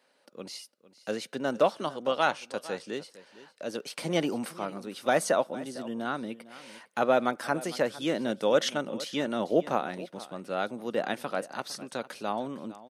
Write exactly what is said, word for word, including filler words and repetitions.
Und ich, also ich bin dann doch noch überrascht tatsächlich. Also ich kenne ja die Umfragen, also ich weiß ja auch um diese Dynamik, aber man kann sich ja hier in Deutschland und hier in Europa eigentlich, muss man sagen, wo der einfach als absoluter Clown und